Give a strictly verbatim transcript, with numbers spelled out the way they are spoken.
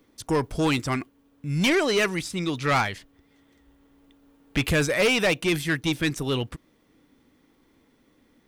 score points on nearly every single drive. Because A, that gives your defense a little